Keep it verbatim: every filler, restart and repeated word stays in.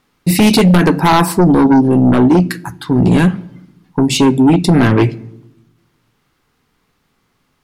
Defeated by the powerful nobleman Malik Attunya, whom she agreed to marry.